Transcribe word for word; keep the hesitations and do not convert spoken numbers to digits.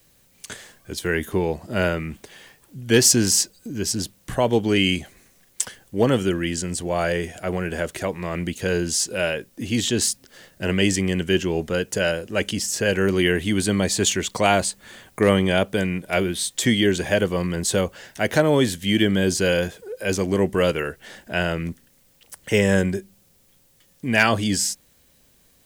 That's very cool. Um, this is this is probably one of the reasons why I wanted to have Kelton on, because uh, he's just an amazing individual. But uh, like he said earlier, he was in my sister's class growing up, and I was two years ahead of him, and so I kind of always viewed him as a as a little brother. Um, and now he's